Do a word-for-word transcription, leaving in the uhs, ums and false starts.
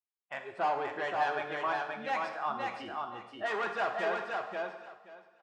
And it's always great having you on the T V. Hey, what's up, cuz? Hey, what's up, cuz?